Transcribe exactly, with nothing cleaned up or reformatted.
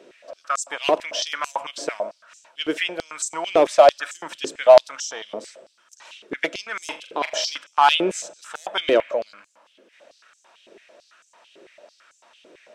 das Beratungsschema aufmerksam. Wir befinden uns nun auf Seite fünf des Beratungsschemas. Wir beginnen mit Abschnitt eins, Vorbemerkungen.